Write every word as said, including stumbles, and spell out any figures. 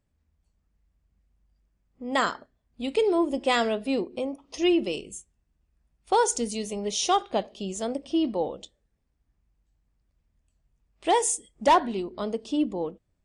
Now, you can move the camera view in three ways. First is using the shortcut keys on the keyboard. Press W on the keyboard